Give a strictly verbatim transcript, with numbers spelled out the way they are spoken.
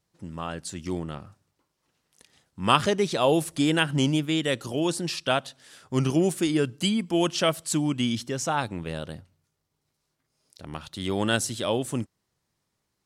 Mal zu Jona: Mache dich auf, geh nach Ninive, der großen Stadt, und rufe ihr die Botschaft zu, die ich dir sagen werde. Da machte Jona sich auf und